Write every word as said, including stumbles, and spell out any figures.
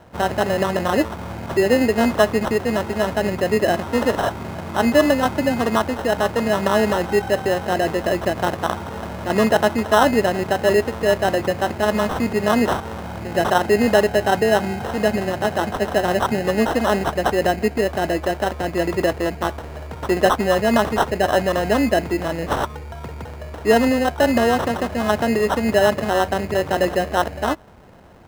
Dengan dengan kasih kita nanti akan menjadi artis. Anda mengatakan menghormati siapapun yang mau maju secara dari Jakarta. Namun tetapi saat ini kata politik secara Jakarta masih dinamis. Sejak saat ini dari P K B yang sudah menyatakan secara resmi mengusung Anies Baswedan di Pilkada Jakarta dua ribu dua puluh empat. Sehingga sebenarnya masih sekedar angan-angan dan dinamis. Dia mengingatkan bahwa sosok yang akan diusung dalam perhelatan Pilkada Jakarta